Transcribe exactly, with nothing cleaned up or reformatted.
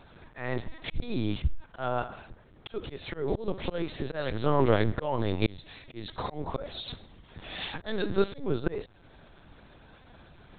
and he uh, took it through all the places Alexander had gone in his, his conquest. And the thing was this: